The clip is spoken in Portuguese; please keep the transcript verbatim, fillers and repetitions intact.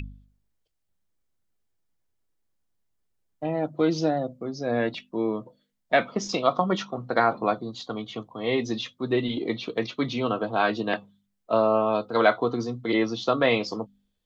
É, pois é, pois é, tipo. É, porque assim, a forma de contrato lá que a gente também tinha com eles, eles poderiam, eles, eles podiam, na verdade, né, ah, trabalhar com outras empresas também, só não